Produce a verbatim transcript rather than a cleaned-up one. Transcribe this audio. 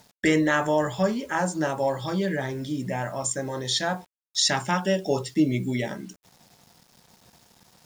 به نوارهایی از نوارهای رنگی در آسمان شب شفق قطبی میگویند.